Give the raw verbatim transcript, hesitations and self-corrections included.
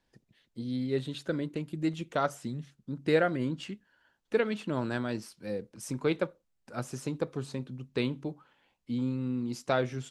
E a gente também tem que dedicar, sim, inteiramente, inteiramente não, né? Mas é, cinquenta a sessenta por cento do tempo em estágios